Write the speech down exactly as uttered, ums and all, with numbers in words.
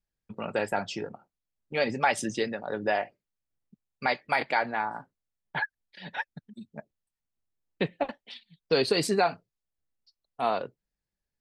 不能再上去了嘛，因为你是卖时间的嘛，对不对？卖卖肝啊，对，所以事实上，呃，